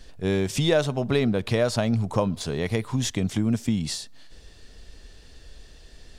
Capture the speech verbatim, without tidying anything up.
Øh, fire er så problemet, at Kaos har ingen hukommelse. Jeg kan ikke huske en flyvende fis.